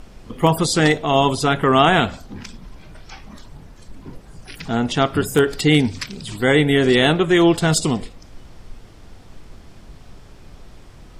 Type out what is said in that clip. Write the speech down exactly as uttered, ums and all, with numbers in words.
The prophecy of Zechariah and chapter thirteen. It's very near the end of the Old Testament.